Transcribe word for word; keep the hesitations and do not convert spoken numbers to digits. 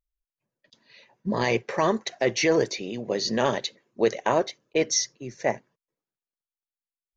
My prompt agility was not without its effect.